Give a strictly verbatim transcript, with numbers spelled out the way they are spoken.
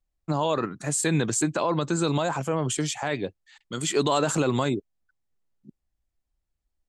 نهار تحس ان، بس انت اول ما تنزل الميه حرفيا ما بتشوفش حاجه، ما فيش اضاءه داخله الميه.